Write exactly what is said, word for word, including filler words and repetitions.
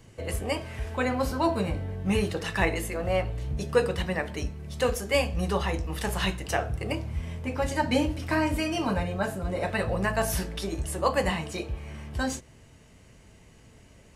ですね。これもすごくねメリット高いですよね。一個一個食べなくていい、一つで二度入っても二つ入ってちゃうってね。でこちら便秘改善にもなりますので、やっぱりお腹すっきりすごく大事。そして